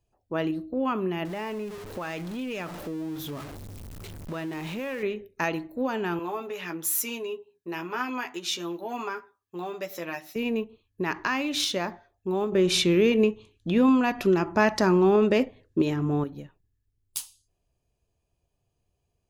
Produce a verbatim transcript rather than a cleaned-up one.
walikuwa mnadani kwa ajili ya kuuzwa. Bwana Heri alikuwa na ng'ombe hamsini na mama Ishengoma ng'ombe thelathini na Aisha ng'ombe ishirini, jumla tunapata ng'ombe mia moja.